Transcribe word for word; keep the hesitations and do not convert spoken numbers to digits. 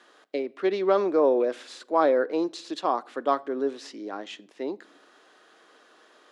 A pretty rum go if Squire ain't to talk for Doctor Livesey, I should think.